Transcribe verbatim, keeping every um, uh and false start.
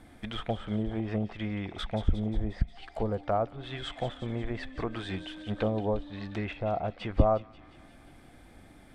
dos consumíveis entre os consumíveis coletados e os consumíveis produzidos. Então eu gosto de deixar ativado